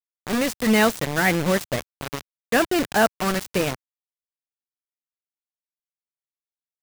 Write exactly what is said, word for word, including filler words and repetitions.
I'm Mister Nelson, riding horseback, jumping up on a stand.